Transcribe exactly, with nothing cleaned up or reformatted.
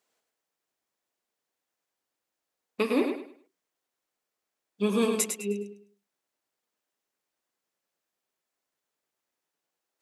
Ujú. Ujú, sí.